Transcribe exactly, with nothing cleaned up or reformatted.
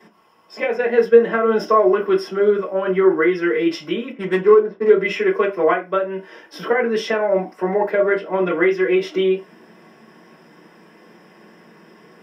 So guys, that has been how to install Liquid Smooth on your Razer H D. If you've enjoyed this video, be sure to click the like button. Subscribe to this channel for more coverage on the Razer H D.